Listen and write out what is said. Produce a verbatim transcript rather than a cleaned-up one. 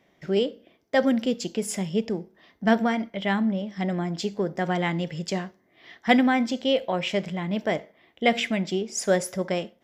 हुए तब उनके चिकित्सा हेतु भगवान राम ने हनुमान जी को दवा लाने भेजा। हनुमान जी के औषध लाने पर लक्ष्मण जी स्वस्थ हो गए